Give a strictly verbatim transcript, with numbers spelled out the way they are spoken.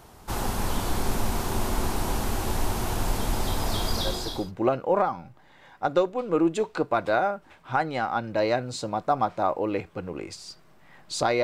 Sekumpulan orang ataupun merujuk kepada hanya andaian semata-mata oleh penulis. Saya